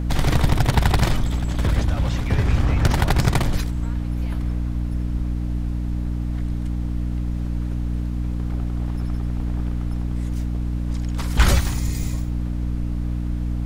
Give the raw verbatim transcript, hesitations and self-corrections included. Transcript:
Establishing U A V data spots.